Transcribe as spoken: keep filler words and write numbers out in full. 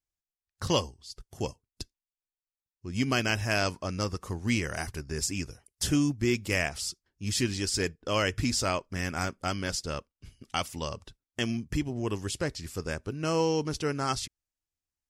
Closed quote. Well, you might not have another career after this either. Two big gaffes. You should have just said, all right, peace out, man. I, I messed up. I flubbed. And people would have respected you for that. But no, Mister Anas,